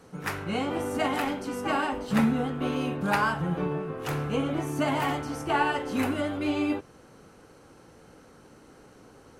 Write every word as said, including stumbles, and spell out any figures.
In a sense, he's got you and me, brother. In a sense, he's got you and me.